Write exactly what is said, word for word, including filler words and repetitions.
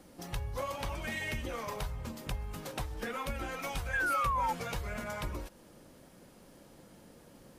Como un niño, quiero ver la luz del sol cuando es verano.